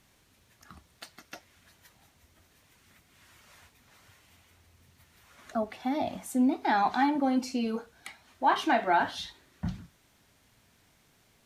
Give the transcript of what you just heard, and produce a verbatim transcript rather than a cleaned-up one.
Okay, so now I'm going to wash my brush.